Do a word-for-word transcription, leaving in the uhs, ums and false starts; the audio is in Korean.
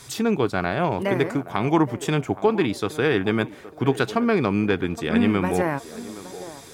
붙이는 거잖아요. 네. 근데 그 광고를 붙이는 조건들이 있었어요. 예를 들면 구독자 천 명이 넘는다든지 아니면 음, 뭐